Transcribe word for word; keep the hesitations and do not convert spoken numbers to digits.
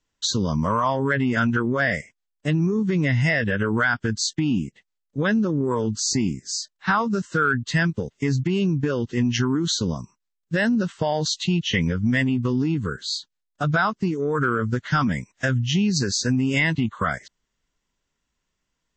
Jerusalem are already underway and moving ahead at a rapid speed. When the world sees how the third temple is being built in Jerusalem, then the false teaching of many believers about the order of the coming of Jesus and the Antichrist